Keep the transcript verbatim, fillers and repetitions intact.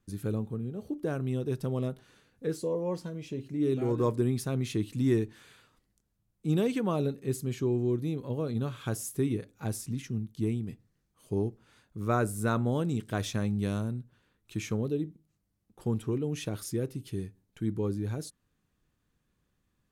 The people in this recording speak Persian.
فلان کنی اینا خوب در میاد. احتمالاً استار وارز همین شکلیه، لورد آف د رینگز همین شکلیه. اینایی که ما الان اسمشو آوردیم آقا اینا هسته اصلیشون گیمه خب، و زمانی قشنگن که شما داری کنترل اون شخصیتی که توی بازی هست